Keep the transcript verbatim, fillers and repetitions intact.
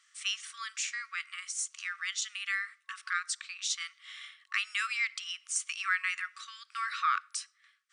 faithful and true witness, the originator of God's creation, I know your deeds, that you are neither cold nor hot.